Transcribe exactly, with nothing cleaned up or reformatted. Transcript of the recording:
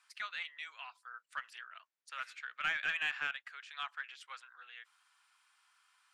scaled a new offer from zero. So that's true. But I, I mean, I had a coaching offer. It just wasn't really a